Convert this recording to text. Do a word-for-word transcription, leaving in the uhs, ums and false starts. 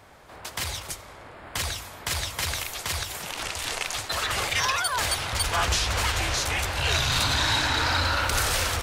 That is it.